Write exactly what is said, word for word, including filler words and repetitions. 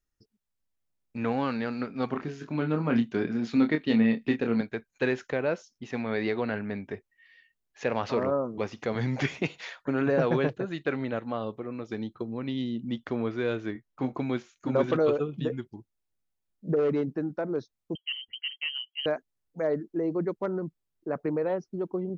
No, no, no, no, porque ese es como el normalito. Ese es uno que tiene literalmente tres caras y se mueve diagonalmente. Se arma solo, Ah, básicamente. Uno le da vueltas y termina armado, pero no sé ni cómo ni, ni cómo se hace. ¿Cómo, cómo es, cómo no, es el pero de- pasatiempo? de pu? debería intentarlo. Es- o sea, vea, le digo yo cuando em- la primera vez que yo cogí un